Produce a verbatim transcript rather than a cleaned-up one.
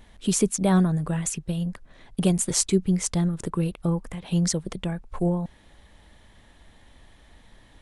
She sits down on the grassy bank, against the stooping stem of the great oak that hangs over the dark pool.